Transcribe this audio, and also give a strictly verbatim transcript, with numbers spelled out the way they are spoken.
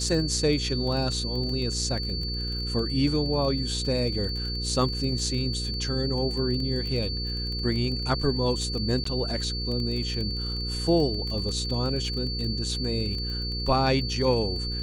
sensation lasts only a second, for even while you stagger, something seems to turn over in your head, bringing uppermost the mental exclamation, full of astonishment and dismay, "By Jove,